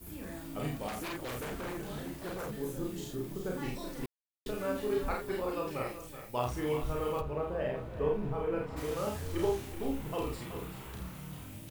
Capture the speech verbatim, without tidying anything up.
আমি বাসের কন্ডাক্টরের পরীক্ষাটা পদ্ধতি দক্ষতা না করে থাকতে পারলাম না। বাসে ওঠানামা করাটা একদম ঝামেলা ছিল না এবং খুব ভালো ছিল।